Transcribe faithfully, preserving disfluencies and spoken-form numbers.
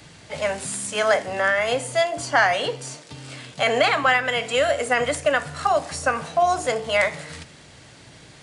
And seal it nice and tight. And then what I'm going to do is I'm just going to poke some holes in here